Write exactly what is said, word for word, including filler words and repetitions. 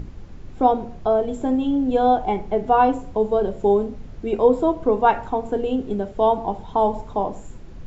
from a listening ear and advice over the phone we also provide counselling in the form of house calls